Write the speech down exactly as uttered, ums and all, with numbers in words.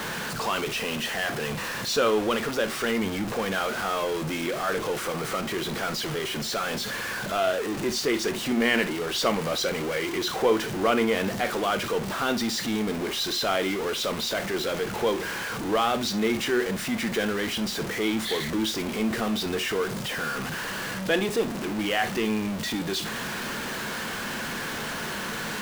climate change happening. So when it comes to that framing, you point out how the article from the Frontiers in Conservation Science, uh, it, it states that humanity, or some of us anyway, is, quote, running an ecological Ponzi scheme in which society, or some sectors of it, quote, robs nature and future generations to pay for boosting incomes in the short term. Ben, do you think reacting to this